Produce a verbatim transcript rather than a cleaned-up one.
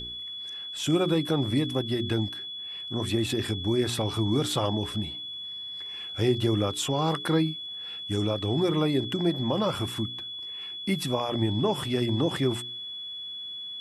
sodat hy kan weet wat jy dink en of jy sy gebooie sal gehoorsaam of nie. Hy het jou laat swaar kry, jou laat honger ly en toe met manna gevoed, iets waarmee nog jy nog jou